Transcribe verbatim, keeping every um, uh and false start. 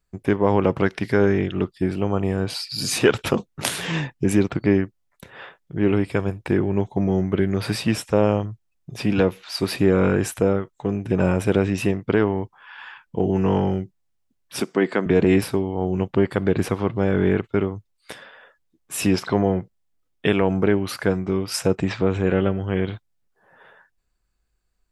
bajo la práctica de lo que es la humanidad, es cierto. Es cierto que biológicamente uno como hombre, no sé si está, si la sociedad está condenada a ser así siempre o, o uno se puede cambiar eso o uno puede cambiar esa forma de ver, pero si es como el hombre buscando satisfacer a la mujer